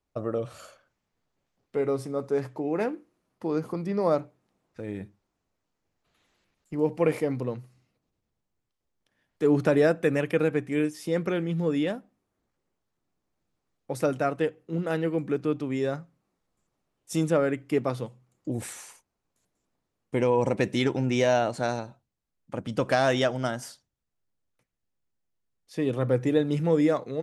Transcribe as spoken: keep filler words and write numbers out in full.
Ah, bro. Pero si no te descubren, puedes continuar. Sí. Y vos, por ejemplo, ¿te gustaría tener que repetir siempre el mismo día o saltarte un año completo de tu vida sin saber qué pasó? Uf. Pero repetir un día, o sea, repito cada día una vez. Sí, repetir el mismo día